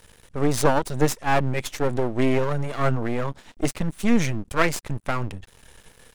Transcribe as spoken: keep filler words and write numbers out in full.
The result of this admixture of the real and the unreal is confusion thrice confounded.